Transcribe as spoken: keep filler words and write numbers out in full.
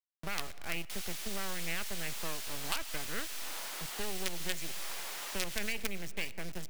about. I took a two-hour nap and I felt a lot better. I'm still a little dizzy. So if I make any mistakes, I'm just